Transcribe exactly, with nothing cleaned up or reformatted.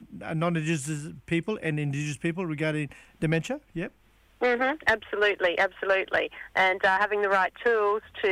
non-Indigenous people and Indigenous people regarding dementia? Yep. Mm-hmm. Absolutely, absolutely. And uh, having the right tools to